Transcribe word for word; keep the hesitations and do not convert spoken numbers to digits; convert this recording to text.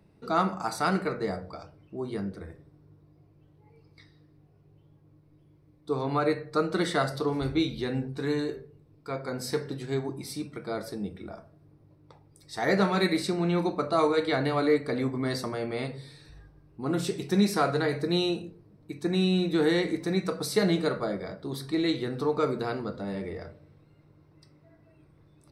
काम आसान कर दे आपका, वो यंत्र है। तो हमारे तंत्र शास्त्रों में भी यंत्र का कंसेप्ट जो है वो इसी प्रकार से निकला। शायद हमारे ऋषि मुनियों को पता होगा कि आने वाले कलयुग में समय में मनुष्य इतनी साधना, इतनी इतनी जो है इतनी तपस्या नहीं कर पाएगा, तो उसके लिए यंत्रों का विधान बताया गया।